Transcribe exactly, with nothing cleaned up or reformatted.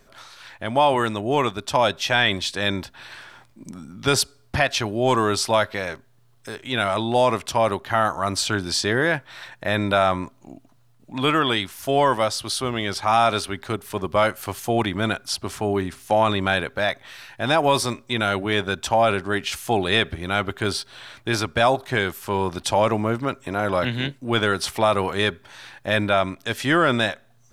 And while we're in the water, the tide changed, and this patch of water is like a, you know, a lot of tidal current runs through this area, and um, literally four of us were swimming as hard as we could for the boat for forty minutes before we finally made it back. And that wasn't, you know, where the tide had reached full ebb, you know, because there's a bell curve for the tidal movement, you know, like mm-hmm. whether it's flood or ebb. And um, if you're in that